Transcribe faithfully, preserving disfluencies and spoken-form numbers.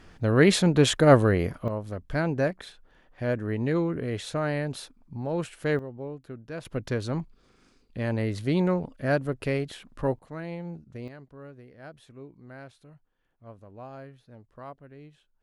The recent discovery of the Pandects had renewed a science most favorable to despotism, and its venal advocates proclaimed the emperor the absolute master of the lives and properties